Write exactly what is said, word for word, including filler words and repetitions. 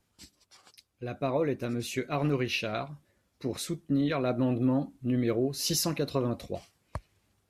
La parole est à Monsieur Arnaud Richard, pour soutenir l'amendement numéro six cent quatre-vingt-trois.